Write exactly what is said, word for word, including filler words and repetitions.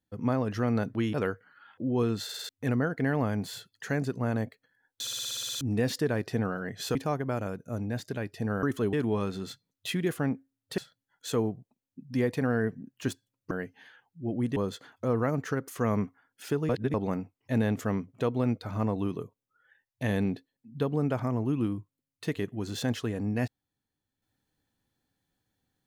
mileage run that we together was an American Airlines transatlantic nested itinerary. So we talk about a, a nested itinerary. Briefly, what it was is two different tips. So the itinerary, just what we did was a round trip from Philly to Dublin, and then from Dublin to Honolulu. And Dublin to Honolulu ticket was essentially a nest